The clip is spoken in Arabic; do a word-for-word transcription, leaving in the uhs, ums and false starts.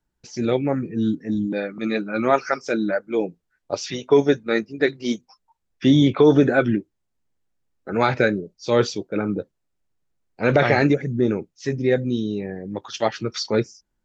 بس اللي هم من ال... ال... من الانواع الخمسه اللي قبلهم. اصل في كوفيد تسعة عشر ده جديد، في كوفيد قبله انواع تانية سارس والكلام ده. انا بقى كان ايوه. عندي واحد منهم صدري يا ابني، آه، ما كنتش بعرف اتنفس كويس.